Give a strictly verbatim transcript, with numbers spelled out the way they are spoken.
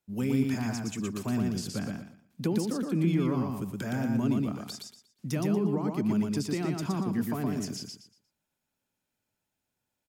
way past what you were planning to spend. Don't start the new year off with bad money vibes. Download Rocket Money to stay on top of your finances.